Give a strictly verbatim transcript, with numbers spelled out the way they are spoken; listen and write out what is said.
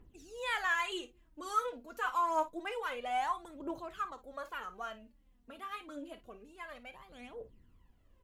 เฮียอะไรมึงกูจะออกกูไม่ไหวแล้วมึงดูเขาทำกับกูมาสามวันไม่ได้มึงเหตุผลเฮียอะไรไม่ได้แล้ว